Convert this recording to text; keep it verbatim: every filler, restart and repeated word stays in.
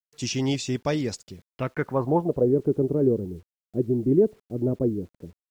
в течение всей поездки, так как возможна проверка контролерами. Один билет – одна поездка.